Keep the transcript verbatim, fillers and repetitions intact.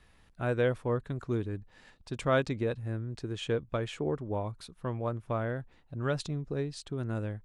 I therefore concluded to try to get him to the ship by short walks from one fire and resting place to another,